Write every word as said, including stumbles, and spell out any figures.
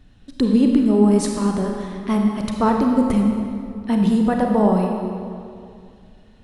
to weeping over his father and at parting with him, and he but a boy.